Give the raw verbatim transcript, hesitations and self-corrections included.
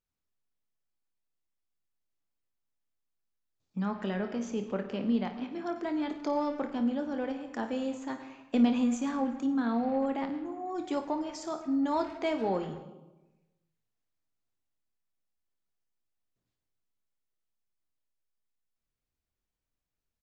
No, claro que sí, porque mira, es mejor planear todo porque a mí los dolores de cabeza, emergencias a última hora, no, yo con eso no te voy.